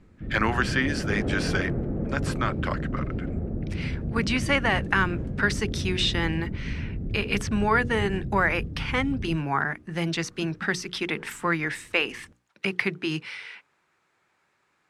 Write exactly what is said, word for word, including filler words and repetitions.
And overseas, they just say, let's not talk about it. Would you say that um, persecution, it's more than, or it can be more than just being persecuted for your faith? It could be